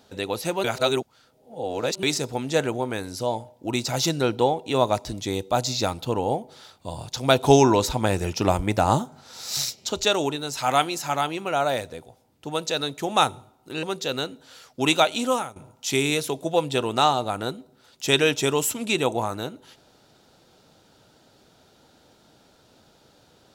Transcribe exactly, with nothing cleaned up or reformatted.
되고, 세 번째 레이스의 범죄를 보면서 우리 자신들도 이와 같은 죄에 빠지지 않도록 어, 정말 거울로 삼아야 될 줄 압니다. 첫째로 우리는 사람이 사람임을 알아야 되고, 두 번째는 교만, 세 번째는 우리가 이러한 죄에서 고범죄로 나아가는, 죄를 죄로 숨기려고 하는